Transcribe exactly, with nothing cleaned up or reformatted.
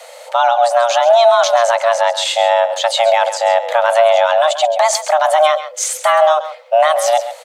Polo uznał, że nie można zakazać przedsiębiorcy prowadzenia działalności bez wprowadzenia stanu nadzwyczajnego.